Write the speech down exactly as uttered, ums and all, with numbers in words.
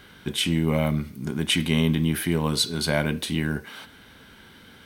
that you um, that you gained and you feel is, is added to your